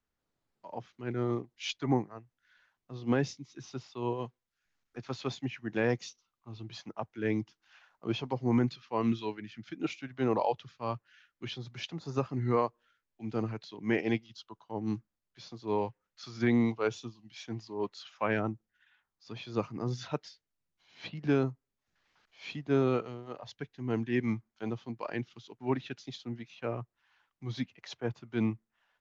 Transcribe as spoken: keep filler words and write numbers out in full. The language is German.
auf meine Stimmung an. Also meistens ist es so etwas, was mich relaxt, also ein bisschen ablenkt. Aber ich habe auch Momente, vor allem so, wenn ich im Fitnessstudio bin oder Auto fahre, wo ich dann so bestimmte Sachen höre, um dann halt so mehr Energie zu bekommen, ein bisschen so zu singen, weißt du, so ein bisschen so zu feiern, solche Sachen. Also es hat viele, viele äh, Aspekte in meinem Leben, werden davon beeinflusst, obwohl ich jetzt nicht so ein wirklicher Musikexperte bin.